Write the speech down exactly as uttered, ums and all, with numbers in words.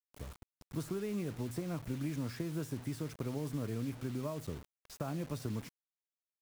V Sloveniji je po ocenah približno šestdeset tisoč prevozno revnih prebivalcev, stanje pa se močno